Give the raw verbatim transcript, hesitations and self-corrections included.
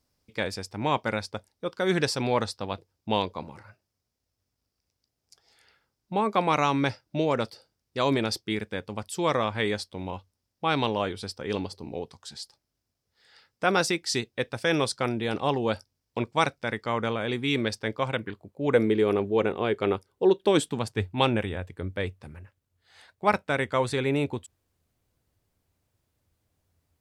ikäisestä maaperästä, jotka yhdessä muodostavat maankamaran. Maankamaramme muodot ja ominaispiirteet ovat suoraa heijastumaa maailmanlaajuisesta ilmastonmuutoksesta. Tämä siksi, että Fennoskandian alue on kvarttärikaudella eli viimeisten kahden pilkku kuuden miljoonan vuoden aikana ollut toistuvasti mannerjäätikön peittämänä. Kvarttärikausi eli niin kutsuttu